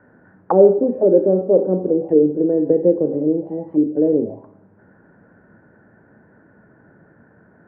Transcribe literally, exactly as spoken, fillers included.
I will push for the transport companies to implement better contingency planning.